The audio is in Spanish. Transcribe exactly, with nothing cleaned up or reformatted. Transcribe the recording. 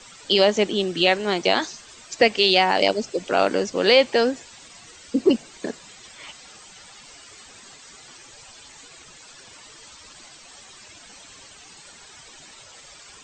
iba a ser invierno allá, hasta que ya habíamos comprado los boletos.